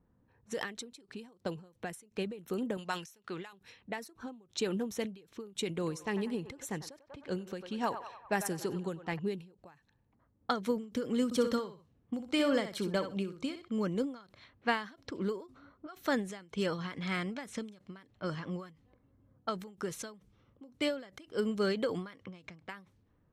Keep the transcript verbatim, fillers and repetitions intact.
Dự án chống chịu khí hậu tổng hợp và sinh kế bền vững đồng bằng sông Cửu Long đã giúp hơn một triệu nông dân địa phương chuyển đổi sang những hình thức sản xuất thích ứng với khí hậu và sử dụng nguồn tài nguyên hiệu quả. Ở vùng Thượng Lưu Châu Thổ, mục tiêu là chủ động điều tiết nguồn nước ngọt và hấp thụ lũ, góp phần giảm thiểu hạn hán và xâm nhập mặn ở hạ nguồn. Ở vùng cửa sông, mục tiêu là thích ứng với độ mặn ngày càng tăng.